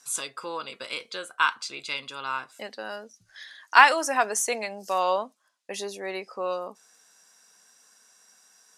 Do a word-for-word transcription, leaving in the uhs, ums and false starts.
so corny, but it does actually change your life. It does. I also have a singing bowl, which is really cool.